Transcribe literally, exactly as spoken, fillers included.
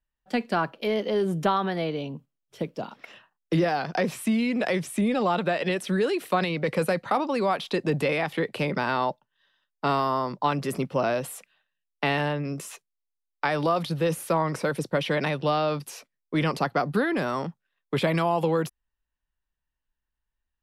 TikTok, it is dominating TikTok. Yeah, I've seen I've seen a lot of that, and it's really funny because I probably watched it the day after it came out um, on Disney Plus, and I loved this song, Surface Pressure, and I loved We Don't Talk About Bruno, which I know all the words